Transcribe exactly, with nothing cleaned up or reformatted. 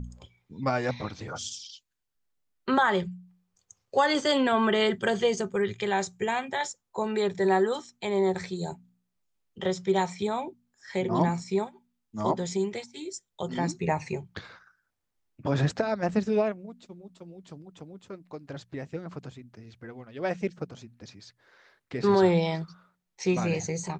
Vaya por Dios. Vale. ¿Cuál es el nombre del proceso por el que las plantas convierten la luz en energía? ¿Respiración, germinación, no, no. fotosíntesis o transpiración? Pues esta me haces dudar mucho, mucho, mucho, mucho, mucho en con transpiración y fotosíntesis. Pero bueno, yo voy a decir fotosíntesis. Que es Muy esa. bien. Sí, vale. sí, es esa.